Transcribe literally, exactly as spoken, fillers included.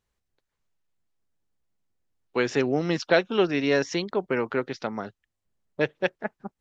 Pues según mis cálculos diría cinco, pero creo que está mal.